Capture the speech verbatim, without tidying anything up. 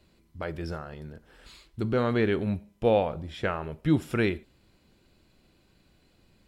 by design. Dobbiamo avere un po', diciamo, più fretta